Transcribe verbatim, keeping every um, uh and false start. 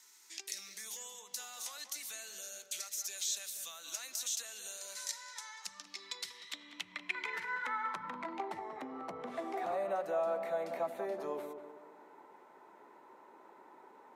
Im Büro, da rollt die Welle, platzt der Chef allein zur Stelle. Keiner da, kein Kaffeeduft.